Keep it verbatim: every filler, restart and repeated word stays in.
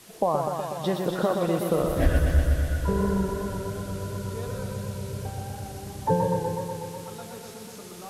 Why? Just to cover this up.